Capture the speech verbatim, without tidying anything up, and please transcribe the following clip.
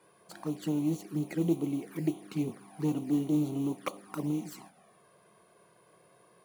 Culture is incredibly addictive. Their buildings look amazing.